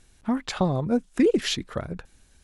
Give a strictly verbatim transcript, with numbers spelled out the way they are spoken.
"Our Tom, a thief!" she cried.